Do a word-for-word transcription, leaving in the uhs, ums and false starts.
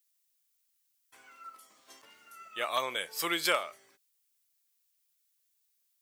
いや、あのね、それじゃあ、